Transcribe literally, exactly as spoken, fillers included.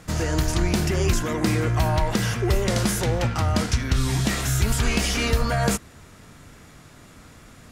Been three days where we're all waiting for our doom. Seems we humans